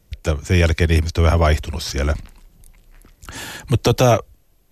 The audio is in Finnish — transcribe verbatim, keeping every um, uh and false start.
Että sen jälkeen ihmiset on vähän vaihtunut siellä. Mutta tota,